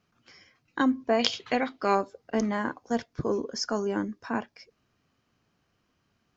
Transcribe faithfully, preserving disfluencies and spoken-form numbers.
Ambell yr ogof yna Lerpwl ysgolion, parc.